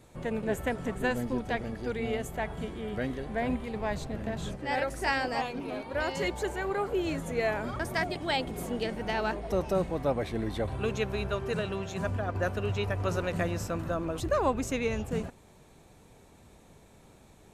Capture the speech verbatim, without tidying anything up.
Ten następny zespół, taki, który jest taki i węgiel, węgiel właśnie też. Na Roxanę. Raczej przez Eurowizję. Ostatnio Błękit singiel wydała. To, to podoba się ludziom. Ludzie wyjdą, tyle ludzi, naprawdę, a to ludzie i tak pozamykani są w domach. Przydałoby się więcej.